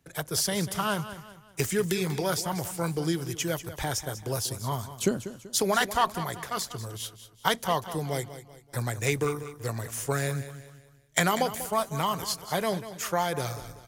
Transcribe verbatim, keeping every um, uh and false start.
At the same time, if you're being blessed, I'm a firm believer that you have to pass that blessing on. Sure. So when I talk to my customers, I talk to them like they're my neighbor, they're my friend, and I'm upfront and honest. I don't try to